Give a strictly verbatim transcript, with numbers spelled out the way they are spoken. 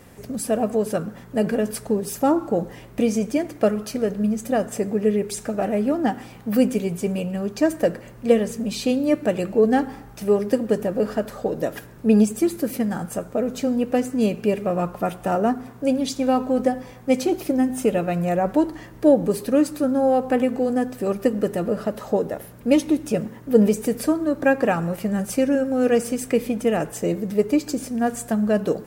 мусоровозом на городскую свалку, президент поручил администрации Гулерыбского района выделить земельный участок для размещения полигона твердых бытовых отходов. Министерству финансов поручил не позднее первого квартала нынешнего года начать финансирование работ по обустройству нового полигона твердых бытовых отходов. Между тем, в инвестиционную программу, финансируемую Российской Федерацией в две тысячи семнадцатом году,